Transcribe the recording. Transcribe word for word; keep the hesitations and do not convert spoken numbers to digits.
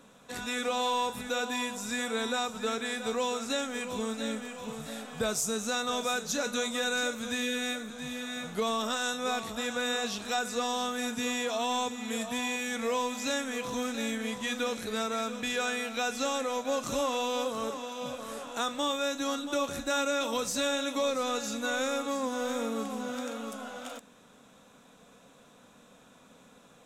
دیر افتادید زیر لب دارید روزه میخونیم، دست زن و بچه تو گرفتیم، گاهن وقتی بهش غذا میدی آب میدی روزه میخونی، میگی دخترم بیا این غذا رو بخور، اما بدون دختر حسین گرسنه بود.